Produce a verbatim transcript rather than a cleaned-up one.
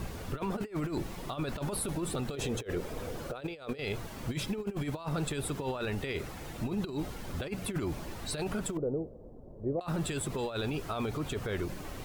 బ్రహ్మదేవుడు ఆమె తపస్సుకు సంతోషించాడు. కానీ ఆమె విష్ణువును వివాహం చేసుకోవాలంటే ముందు దైత్యుడు శంఖచూడను వివాహం చేసుకోవాలని ఆమెకు చెప్పాడు.